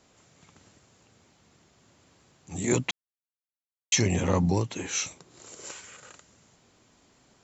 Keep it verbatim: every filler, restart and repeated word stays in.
ютуб че не работаешь